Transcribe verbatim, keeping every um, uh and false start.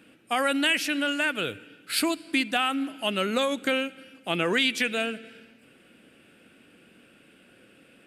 or a national level should be done on a local, on a regional,